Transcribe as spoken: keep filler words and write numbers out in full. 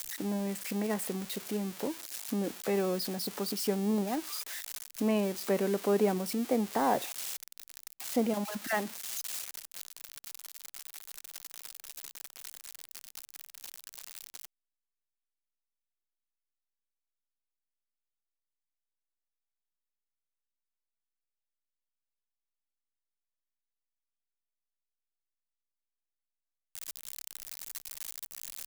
no es que me gaste mucho tiempo, no, pero es una suposición mía, me, pero lo podríamos intentar, sería un buen plan.